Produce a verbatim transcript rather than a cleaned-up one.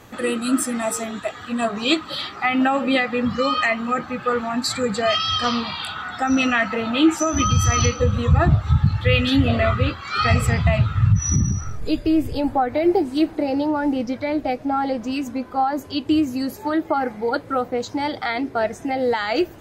trainings in a center in a week, and now we have improved and more people wants to join come come in our training, so we decided to give a training in a week twice a time. It is important to give training on digital technologies because it is useful for both professional and personal life.